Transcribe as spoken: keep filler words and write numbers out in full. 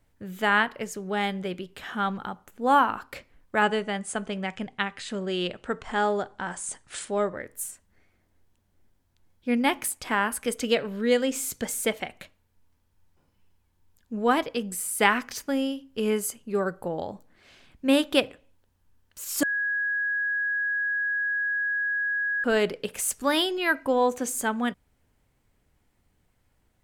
that is when they become a block rather than something that can actually propel us forwards. Your next task is to get really specific. What exactly is your goal? Make it so you could explain your goal to someone.